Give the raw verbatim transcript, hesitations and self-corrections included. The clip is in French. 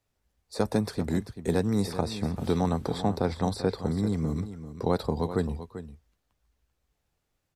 Certaines tribus et l'administration demandent un pourcentage d'ancêtres minimum pour être reconnu.